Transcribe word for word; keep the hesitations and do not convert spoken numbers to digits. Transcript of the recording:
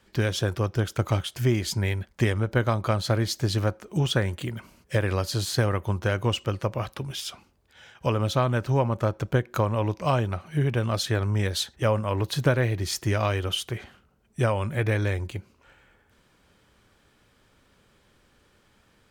Työssään tuhatyhdeksänsataakahdeksankymmentäviisi niin tiemme Pekan kanssa ristisivät useinkin erilaisissa seurakunta- ja gospel-tapahtumissa. Olemme saaneet huomata, että Pekka on ollut aina yhden asian mies ja on ollut sitä rehdisti ja aidosti, ja on edelleenkin.